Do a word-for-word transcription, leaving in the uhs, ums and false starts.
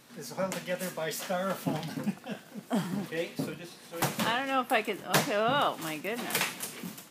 is held together by styrofoam. Okay, so just so you I don't know if I could. Okay, oh my goodness.